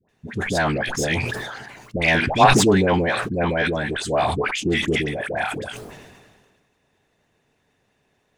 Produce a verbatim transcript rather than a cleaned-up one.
down that thing. And possibly no Nomadland as well, which we're getting that after.